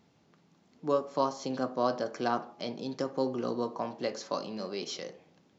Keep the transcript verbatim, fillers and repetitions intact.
Workforce Singapore The Club and Interpol Global Complex For Innovation